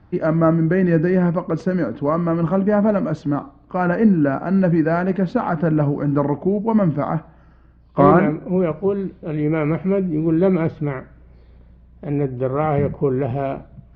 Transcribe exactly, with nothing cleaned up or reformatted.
أما من بين يديها فقد سمعت وأما من خلفها فلم أسمع. قال إلا أن في ذلك سعة له عند الركوب ومنفعة. قال هو يقول الإمام أحمد يقول لم أسمع أن الدراعة يكون لها